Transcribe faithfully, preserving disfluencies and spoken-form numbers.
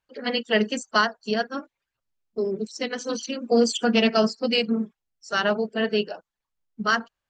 तो मैंने एक लड़के से बात किया था, तो उससे मैं सोच रही हूँ पोस्ट वगैरह का उसको दे दूँ, सारा वो कर देगा। बाकी